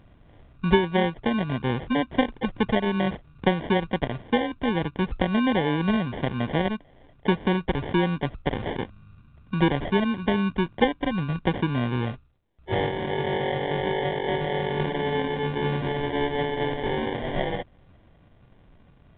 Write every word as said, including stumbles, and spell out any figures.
Desde exterminadores, no ciertos putarinas, con cierta cierta y artista número uno en Fernacer, que fue el trescientos trece. Duración veinticuatro minutos y medio.